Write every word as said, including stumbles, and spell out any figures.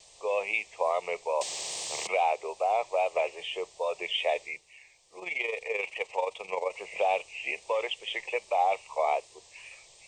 گاهی توأم با رعد و برق و وزش باد شدید روی ارتفاعات و نقاط سردسیر بارش به شکل برف خواهد بود.